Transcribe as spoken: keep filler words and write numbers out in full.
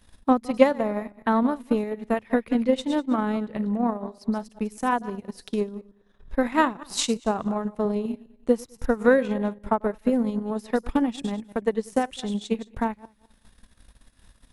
Altogether, Alma feared that her condition of mind and morals must be sadly askew. Perhaps, she thought mournfully, this perversion of proper feeling was her punishment for the deception she had practiced.